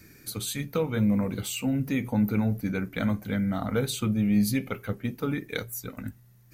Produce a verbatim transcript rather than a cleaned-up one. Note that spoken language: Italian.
Su questo sito vengono riassunti i contenuti del piano triennale suddivisi per capitoli e azioni.